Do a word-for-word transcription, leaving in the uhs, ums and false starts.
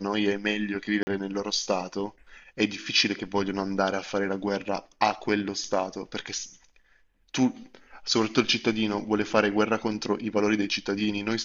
noi è meglio che vivere nel loro stato, è difficile che vogliono andare a fare la guerra a quello stato, perché s- tu, soprattutto il cittadino, vuole fare guerra contro i valori dei cittadini. Noi